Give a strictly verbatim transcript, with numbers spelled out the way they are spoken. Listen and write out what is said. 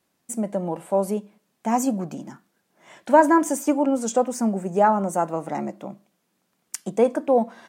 с метаморфози тази година. Това знам със сигурност, защото съм го видяла назад във времето. И тъй като